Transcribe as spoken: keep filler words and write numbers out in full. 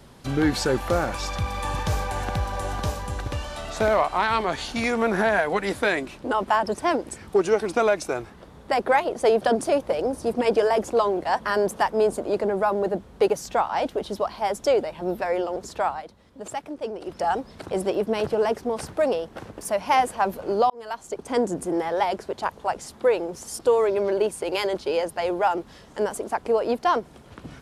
Move so fast. Sarah, I am a human hair. What do you think? Not a bad attempt. What do you reckon to the legs then? They're great. So you've done two things. You've made your legs longer, and that means that you're going to run with a bigger stride, which is what hares do. They have a very long stride. The second thing that you've done is that you've made your legs more springy. So hares have long elastic tendons in their legs which act like springs, storing and releasing energy as they run, and that's exactly what you've done.